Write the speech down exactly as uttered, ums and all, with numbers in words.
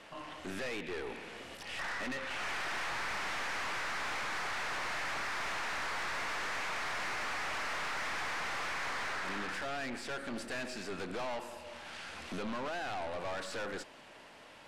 They do. And it... In the trying circumstances of the Gulf, the morale of our service